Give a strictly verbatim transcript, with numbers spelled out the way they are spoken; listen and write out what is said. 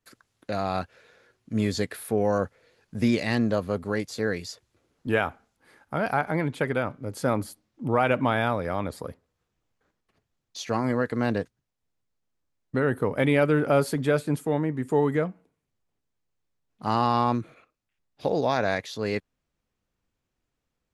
uh, music for the end of a great series. Yeah, I, I, I'm going to check it out. That sounds right up my alley, honestly. Strongly recommend it. Very cool. Any other uh, suggestions for me before we go? Um, whole lot, actually.